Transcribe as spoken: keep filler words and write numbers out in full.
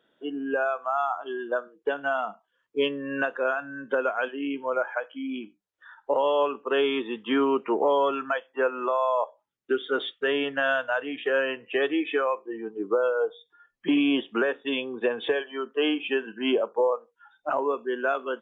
إلا ما علمتنا إنك أنت العليم الحكيم. All praise is due to Almighty Allah, the sustainer, nourisher and cherisher of the universe. Peace, blessings and salutations be upon our beloved